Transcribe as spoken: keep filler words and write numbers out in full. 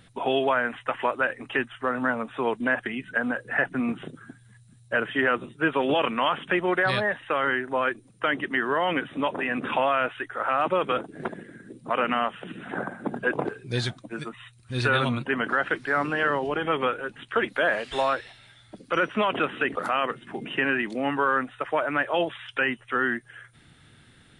hallway and stuff like that, and kids running around in soiled nappies, and that happens at a few houses. There's a lot of nice people down yeah. there, so, like, don't get me wrong, it's not the entire Secret Harbour, but I don't know if it, there's a, there's a there's certain an demographic down there or whatever, but it's pretty bad. Like, but it's not just Secret Harbour, it's Port Kennedy, Warnbro and stuff like that, and they all speed through